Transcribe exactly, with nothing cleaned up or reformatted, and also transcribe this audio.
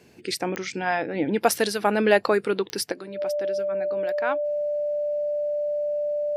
jakieś tam różne, no nie wiem, niepasteryzowane mleko i produkty z tego niepasteryzowanego mleka.